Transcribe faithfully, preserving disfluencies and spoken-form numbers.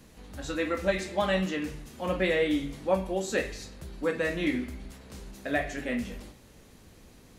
And so they've replaced one engine on a B A E one forty-six with their new electric engine.